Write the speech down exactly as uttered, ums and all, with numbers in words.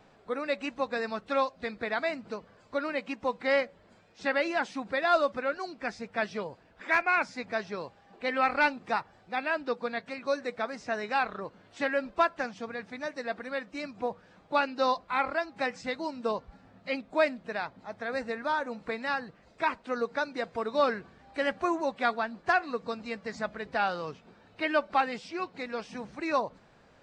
con un equipo que demostró temperamento, con un equipo que se veía superado, pero nunca se cayó, jamás se cayó, que lo arranca ganando con aquel gol de cabeza de Garro, se lo empatan sobre el final del primer tiempo, cuando arranca el segundo, encuentra a través del V A R un penal, Castro lo cambia por gol, que después hubo que aguantarlo con dientes apretados, que lo padeció, que lo sufrió,